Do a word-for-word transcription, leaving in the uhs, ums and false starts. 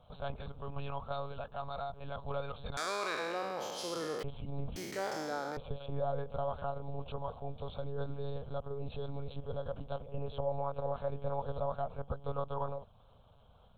Pues saben que se fue muy enojado de la Cámara en la jura de los senadores. Hablamos sobre lo que significa la necesidad de trabajar mucho más juntos a nivel de la provincia y del municipio de la capital. En eso vamos a trabajar y tenemos que trabajar respecto al otro, bueno.